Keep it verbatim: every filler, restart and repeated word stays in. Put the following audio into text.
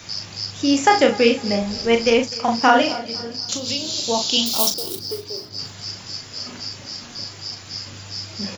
He is such a brave man when there is compelling evidence proving walking out is safer.